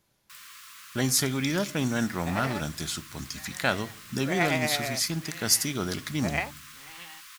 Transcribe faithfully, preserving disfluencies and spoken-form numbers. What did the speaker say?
La inseguridad reinó en Roma durante su pontificado debido al insuficiente castigo del crimen.